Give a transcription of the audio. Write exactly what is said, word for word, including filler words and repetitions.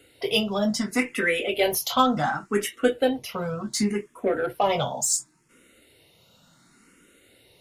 England to victory against Tonga, which put them through to the quarterfinals.